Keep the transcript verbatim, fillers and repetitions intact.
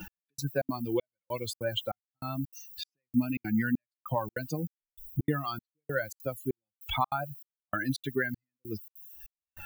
Visit them on the web at autoslash dot com to save money on your next car rental. We are on Twitter at Stuff We Love Pod. Our Instagram handle is